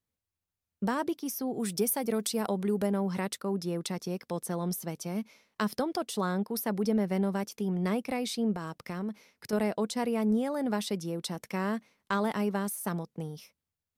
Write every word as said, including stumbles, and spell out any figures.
Bábiky sú už desaťročia obľúbenou hračkou dievčatiek po celom svete a v tomto článku sa budeme venovať tým najkrajším bábkam, ktoré očaria nielen vaše dievčatká, ale aj vás samotných.